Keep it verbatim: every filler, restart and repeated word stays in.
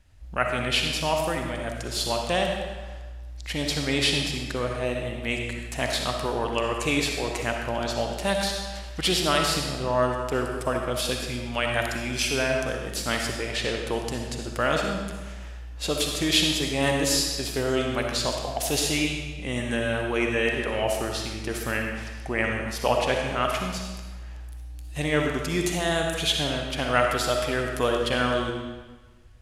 recognition software, you might have to select that. Transformations, you can go ahead and make text upper or lowercase or capitalize all the text, which is nice. You know, there are third-party websites you might have to use for that, but it's nice that they actually have it built into the browser. Substitutions, again, this is very Microsoft Office-y in the way that it offers you different grammar and spell checking options. Heading over to the View tab, just kind of trying to wrap this up here, but generally